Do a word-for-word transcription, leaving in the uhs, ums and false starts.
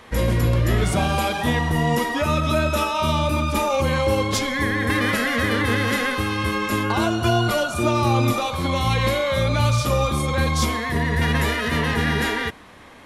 I zadnji put ja gledam tvoje oči, a dobro znam da kraj je našoj sreći.